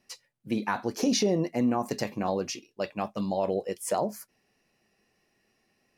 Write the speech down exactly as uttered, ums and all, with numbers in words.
the application and not the technology, like not the model itself.